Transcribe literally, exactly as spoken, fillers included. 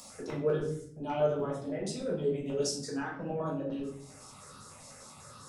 that they would have not otherwise been into, and maybe they listened to Macklemore and then they